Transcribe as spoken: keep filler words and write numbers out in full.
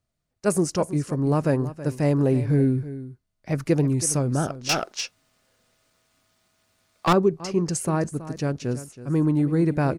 doesn't stop you from loving the family who have given you so much. I would tend to side with the judges. I mean, when you read about